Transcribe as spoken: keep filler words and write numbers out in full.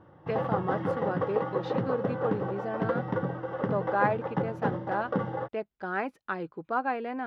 ते फामाद सुवातेर अशी गर्दी पडिल्ली जाणा, तो गायड कितें सांगता तें कांयच आयकुपाक आयलें ना.